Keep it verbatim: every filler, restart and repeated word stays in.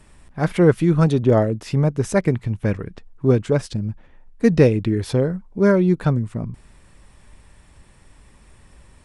After a few hundred yards he met the second Confederate, who addressed him, "Good day, dear sir. Where are you coming from?"